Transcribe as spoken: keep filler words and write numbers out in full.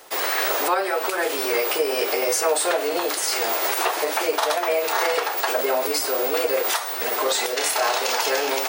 Voglio ancora dire che eh, siamo solo all'inizio, perché chiaramente l'abbiamo visto venire nel corso dell'estate, ma chiaramente